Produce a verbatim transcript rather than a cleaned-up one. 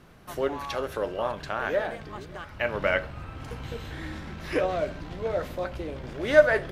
avoiding each other for a long time. Yeah, dude. And we're back. God, you are fucking... We have...